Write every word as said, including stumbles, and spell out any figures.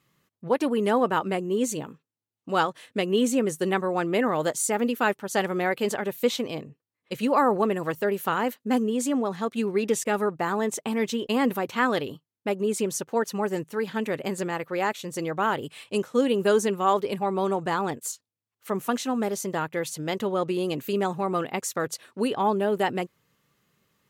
What do we know about magnesium? Well, magnesium is the number one mineral that seventy-five percent of Americans are deficient in. If you are a woman over thirty-five, magnesium will help you rediscover balance, energy, and vitality. Magnesium supports more than three hundred enzymatic reactions in your body, including those involved in hormonal balance. From functional medicine doctors to mental well-being and female hormone experts, we all know that magnesium